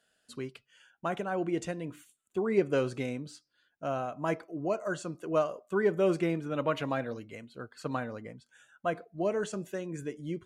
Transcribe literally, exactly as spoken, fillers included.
this week. Mike and I will be attending three of those games. Uh, Mike, what are some, th- well, three of those games and then a bunch of minor league games or some minor league games. Mike, what are some things that you